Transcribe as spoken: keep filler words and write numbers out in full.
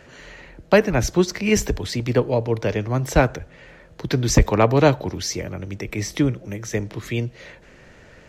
Biden a spus că este posibilă o abordare nuanțată, putându-se colabora cu Rusia în anumite chestiuni, un exemplu fiind